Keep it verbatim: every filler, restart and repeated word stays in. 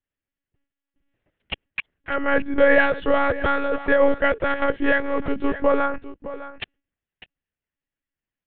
Amedzro ya srɔ̃ agbalẽ siawo katã hafi aŋe tutu kpɔ la.